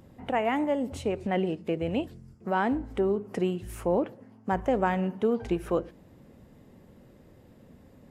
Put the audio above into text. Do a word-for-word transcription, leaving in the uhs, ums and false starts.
Triangle ಶೇಪ್ನಲ್ಲಿ ಇಟ್ಟಿದ್ದೀನಿ. One two three four ಮತ್ತು one two three four